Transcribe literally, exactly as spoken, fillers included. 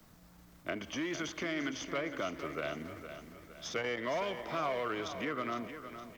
And Jesus came and spake unto them, saying, All power is given unto